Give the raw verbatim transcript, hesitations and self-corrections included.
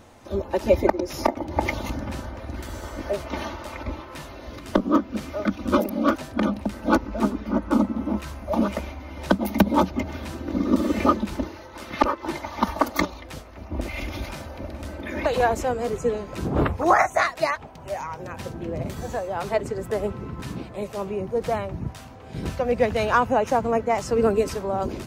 Oh, I can't fit this. Okay. Alright, y'all, so I'm headed to the. What's up, y'all? Yeah, I'm not gonna do that. What's up, y'all? I'm headed to this thing, and it's gonna be a good thing. It's gonna be a great thing. I don't feel like talking like that, so we're gonna get to the vlog.